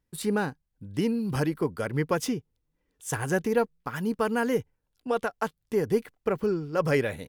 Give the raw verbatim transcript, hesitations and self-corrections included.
कोसीमा दिनभरिको गर्मीपछि साँझतिर पानी पर्नाले म त अत्यधिक प्रफुल्ल भइरहेँ।